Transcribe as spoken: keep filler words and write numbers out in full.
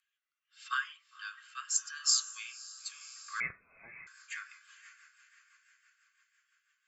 Find the fastest way to Brent Drive.